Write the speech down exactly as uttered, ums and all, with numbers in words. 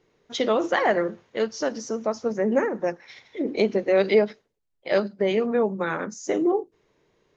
tirou zero. Eu só disse, não posso fazer nada. Entendeu? Eu, eu dei o meu máximo.